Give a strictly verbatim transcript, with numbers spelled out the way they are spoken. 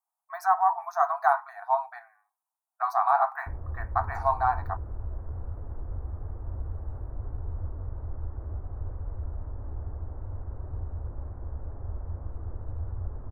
ไม่ทราบว่าคุณผู้ชายต้องการเปลี่ยนห้องเป็นเราสามารถอัปเกรดอัปเกรดห้องได้นะครับ